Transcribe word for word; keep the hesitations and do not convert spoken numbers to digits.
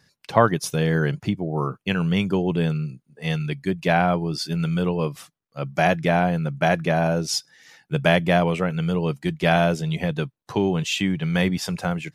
targets there, and people were intermingled, and and the good guy was in the middle of a bad guy, and the bad guys, the bad guy was right in the middle of good guys, and you had to pull and shoot, and maybe sometimes you're